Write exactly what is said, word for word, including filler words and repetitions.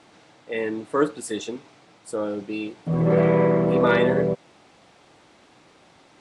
in first position, so it would be E minor,